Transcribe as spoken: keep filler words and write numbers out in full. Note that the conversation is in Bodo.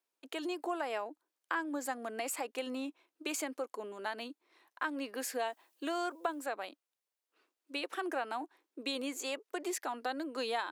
साइकेलनि गलायाव आं मोजां मोननाय साइकेलनि बेसेनफोरखौ नुनानै आंनि गोसोआ लोरबां जाबाय। बे फानग्रानाव बेनि जेबो डिसकाउन्टआनो गैया।